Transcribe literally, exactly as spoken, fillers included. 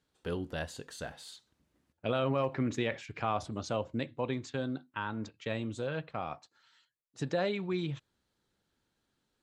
build their success. Hello and welcome to the Extra Cast with myself, Nick Boddington and James Urquhart. Today we